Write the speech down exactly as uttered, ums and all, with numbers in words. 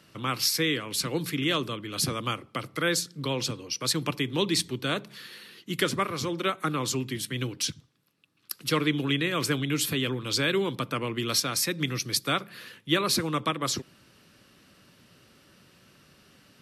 de Mar C, el segon filial del Vilassar de Mar, per tres gols a dos. Va ser un partit molt disputat i que es va resoldre en els últims minuts. Jordi Moliner als deu minuts feia l'u a zero, empatava el Vilassar set minuts més tard i a la segona part va sortir